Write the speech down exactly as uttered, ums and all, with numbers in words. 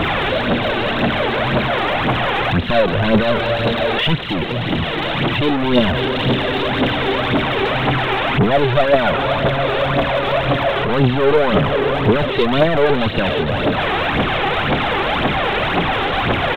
مثال هذا حسي في المياه والهواء والزروع والثمار والمساكن.